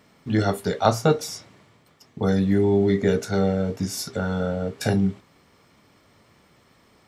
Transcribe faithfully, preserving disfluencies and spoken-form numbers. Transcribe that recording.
you have the assets, where you will get uh, this uh, ten